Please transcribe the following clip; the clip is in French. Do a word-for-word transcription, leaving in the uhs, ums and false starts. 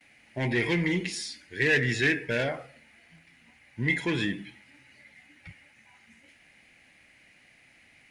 En des remixes réalisés par Microzip.